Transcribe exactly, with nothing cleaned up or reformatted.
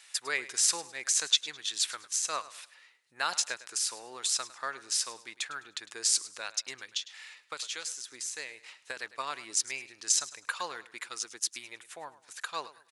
This way, the soul makes such images from itself, not that the soul or some part of the soul be turned into this or that image, but just as we say that a body is made into something colored because of its being informed with color.